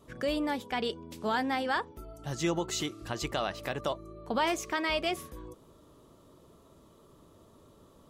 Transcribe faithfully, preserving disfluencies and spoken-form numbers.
福音の光、ご案内はラジオ牧師梶川光と小林かなえです。